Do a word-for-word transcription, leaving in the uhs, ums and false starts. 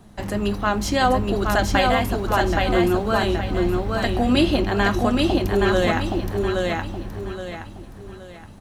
อาจจะมีความเชื่อว่ากูจะไปได้สักวันไปได้นะเว้ยแต่กูไม่เห็นอนาคตไม่เห็นอนาคตของกูเลยอ่ะ